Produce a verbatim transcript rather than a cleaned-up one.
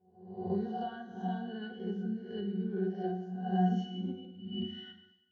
O yüzden sen de kesinlikle bir böyle tepsi ver.